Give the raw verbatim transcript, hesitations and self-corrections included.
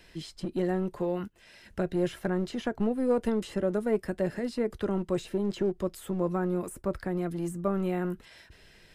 i lęku. Papież Franciszek mówił o tym w środowej katechezie, którą poświęcił podsumowaniu spotkania w Lizbonie.